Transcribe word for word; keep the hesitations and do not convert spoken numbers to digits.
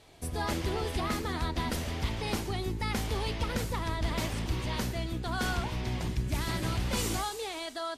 Tus llamadas, date cuenta, estoy cansada, escucha atento, ya no tengo miedo.